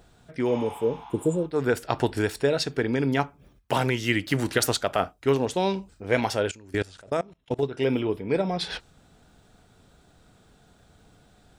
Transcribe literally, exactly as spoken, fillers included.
Τι όμορφο, το κόβω από, το, από τη Δευτέρα σε περιμένει μια πανηγυρική βουτιά στα σκατά. Και ως γνωστόν δεν μας αρέσουν βουτιές στα σκατά, οπότε κλαίμε λίγο τη μοίρα μας.